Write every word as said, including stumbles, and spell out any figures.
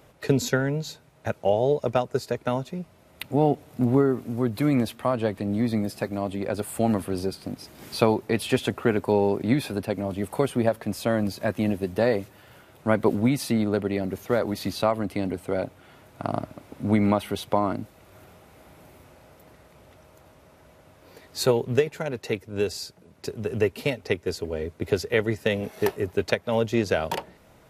concerns at all about this technology? Well, we're, we're doing this project and using this technology as a form of resistance. So it's just a critical use of the technology. Of course, we have concerns at the end of the day, right? But we see liberty under threat. We see sovereignty under threat. Uh, we must respond. So they try to take this, to, they can't take this away because everything, it, it, the technology is out.